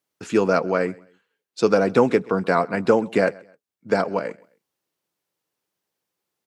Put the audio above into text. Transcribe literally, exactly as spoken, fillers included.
to feel that way so that I don't get burnt out and I don't get that way.